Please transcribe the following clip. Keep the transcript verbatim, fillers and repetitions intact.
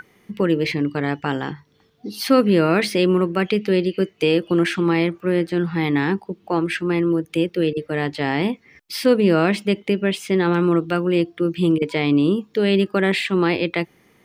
পরিবেশন করার পালা। সো ভিউয়ার্স, এই মুরব্বাটি তৈরি করতে কোনো সময়ের প্রয়োজন হয় না, খুব কম সময়ের মধ্যে তৈরি করা যায়। সো ভিউয়ার্স, দেখতে পাচ্ছেন আমার মুরব্বাগুলি একটু ভেঙে যায়নি। তৈরি করার সময় এটা